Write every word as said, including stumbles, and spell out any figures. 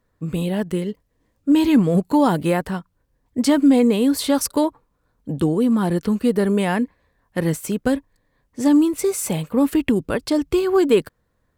میرا دل میرے منہ کو آ گیا تھا جب میں نے اس شخص کو دو عمارتوں کے درمیان رسی پر زمین سے سینکڑوں فٹ اوپر چلتے ہوئے دیکھا۔